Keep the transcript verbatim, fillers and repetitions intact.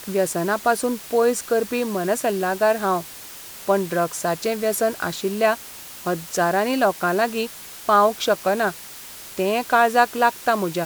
व्यसनापसून पयस करपी मनसल्लागार हांव, पण ड्रग्साचें व्यसन आशिल्ल्या हज्जारांनी लोकांलागीं पावंक शकना तें काळजाक लागता म्हज्या.